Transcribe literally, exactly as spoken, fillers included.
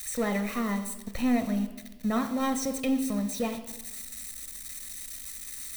Sweater has, apparently, not lost its influence yet.